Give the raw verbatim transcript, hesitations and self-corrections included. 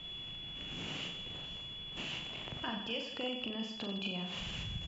одесская киностудия